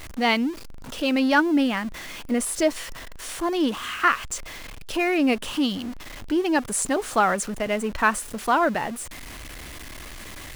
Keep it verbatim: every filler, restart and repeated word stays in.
Then came a young man in a stiff, funny hat, carrying a cane, beating up the snowflowers with it as he passed the flower beds.